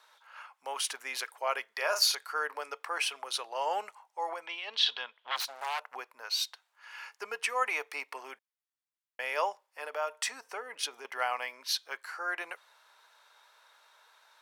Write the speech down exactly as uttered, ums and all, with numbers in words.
Most of these aquatic deaths occurred when the person was alone or when the incident was not witnessed. The majority of people who drowned were male, and about two-thirds of the drownings occurred in